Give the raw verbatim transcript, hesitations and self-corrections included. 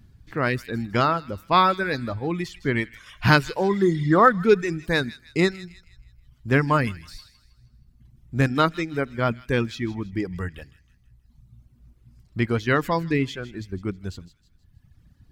Christ and God, the Father and the Holy Spirit has only your good intent in their minds, then nothing that God tells you would be a burden. Because your foundation is the goodness of God.